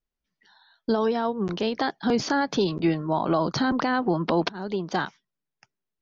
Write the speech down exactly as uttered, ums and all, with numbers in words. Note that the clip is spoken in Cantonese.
老友唔記得去沙田源禾路參加緩步跑練習